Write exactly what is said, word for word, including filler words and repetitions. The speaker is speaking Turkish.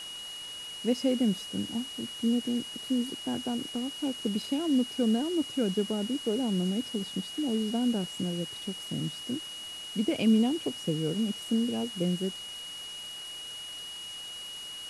Ve şey demiştim, "Ah, dinlediğim bütün müziklerden daha farklı bir şey anlatıyor. Ne anlatıyor acaba?" deyip böyle anlamaya çalışmıştım. O yüzden de aslında rap'i çok sevmiştim. Bir de Eminem çok seviyorum. İkisini biraz benzet